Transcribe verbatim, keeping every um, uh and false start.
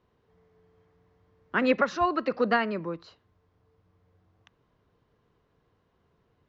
а не пошел бы ты куда-нибудь.